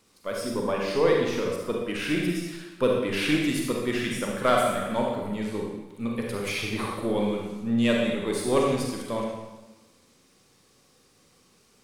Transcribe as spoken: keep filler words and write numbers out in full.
Спасибо большое. Еще раз подпишитесь, подпишитесь, подпишитесь. Там красная кнопка внизу. Ну, это вообще легко. Ну, нет никакой сложности в том,